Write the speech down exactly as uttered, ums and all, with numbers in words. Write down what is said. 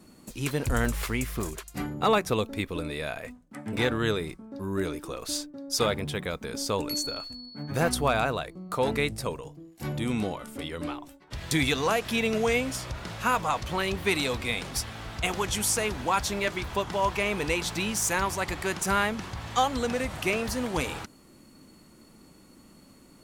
even earn free food. I like to look people in the eye, get really, really close, so I can check out their soul and stuff. That's why I like Colgate Total. Do more for your mouth. Do you like eating wings? How about playing video games? And would you say watching every football game in H D sounds like a good time? Unlimited games and wings.